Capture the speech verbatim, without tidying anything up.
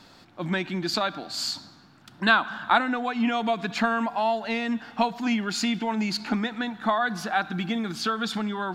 of making disciples. Now, I don't know what you know about the term all in. Hopefully you received one of these commitment cards at the beginning of the service when you were